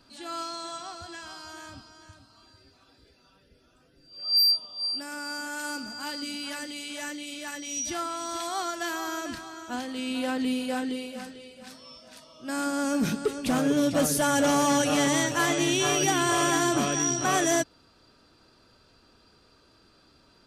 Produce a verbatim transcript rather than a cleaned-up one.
নাম নাম আলী আলী আলী আলী নাম আলী আলী আলী নাম قلب سرای علیم